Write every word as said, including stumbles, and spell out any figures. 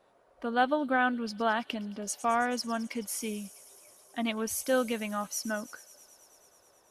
The level ground was blackened as far as one could see, and it was still giving off smoke.